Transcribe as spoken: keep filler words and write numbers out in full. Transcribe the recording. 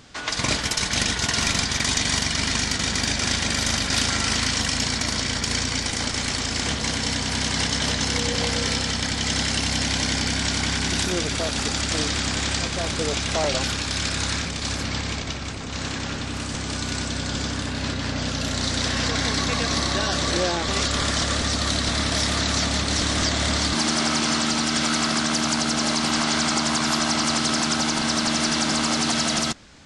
Move across the street, up onto the Sparta. Pick up some dust. Yeah.